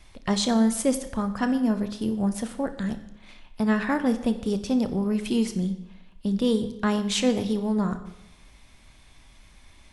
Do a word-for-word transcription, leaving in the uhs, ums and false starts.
I shall insist upon coming over to you once a fortnight, and I hardly think the attendant will refuse me. Indeed, I am sure that he will not.